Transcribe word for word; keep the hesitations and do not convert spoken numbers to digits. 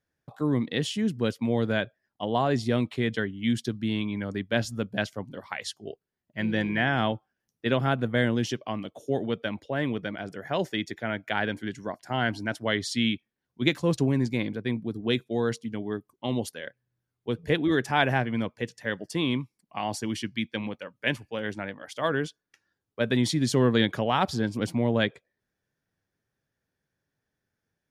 locker room issues, but it's more that a lot of these young kids are used to being, you know, the best of the best from their high school. And then now they don't have the veteran leadership on the court with them, playing with them as they're healthy to kind of guide them through these rough times. And that's why you see we get close to winning these games. I think with Wake Forest, you know, we're almost there. With Pitt, we were tied at half, even though Pitt's a terrible team. Honestly, we should beat them with our bench players, not even our starters. But then you see this sort of like collapses, and it's more like